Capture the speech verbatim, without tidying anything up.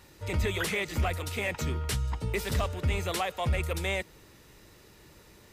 Until your head just like I'm Cantu. It's a couple things in life I'll make a man.